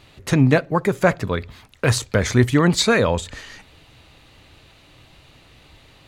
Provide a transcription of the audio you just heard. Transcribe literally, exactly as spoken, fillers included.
To network effectively, especially if you're in sales,